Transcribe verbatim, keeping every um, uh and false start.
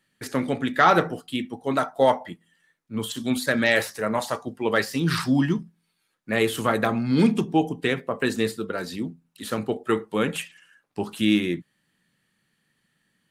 questão complicada, porque por conta da COP, no segundo semestre, a nossa cúpula vai ser em julho, né? Isso vai dar muito pouco tempo para a presidência do Brasil. Isso é um pouco preocupante, porque